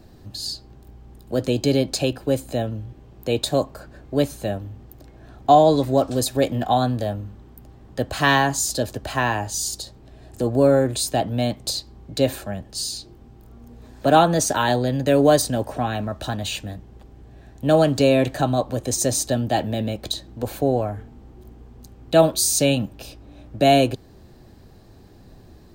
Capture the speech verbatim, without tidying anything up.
What they didn't take with them, they took with them. All of what was written on them, the past of the past, the words that meant difference. But on this island, there was no crime or punishment. No one dared come up with a system that mimicked before. Don't sink, beg.